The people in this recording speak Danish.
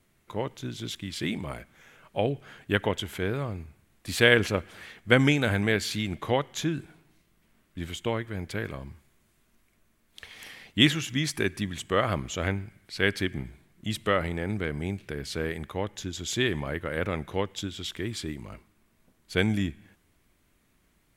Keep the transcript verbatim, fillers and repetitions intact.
Kort tid, så skal I se mig. Og jeg går til faderen. De sagde altså, hvad mener han med at sige en kort tid? Vi forstår ikke, hvad han taler om. Jesus vidste, at de ville spørge ham, så han sagde til dem, I spørger hinanden, hvad jeg mente, da jeg sagde, en kort tid, så ser I mig ikke, og er der en kort tid, så skal I se mig. Sandelig,